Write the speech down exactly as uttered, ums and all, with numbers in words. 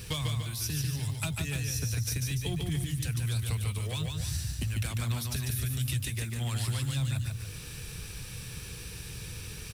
de séjour A P S est accédé au plus vite à l'ouverture de droit. Une permanence téléphonique est également joignable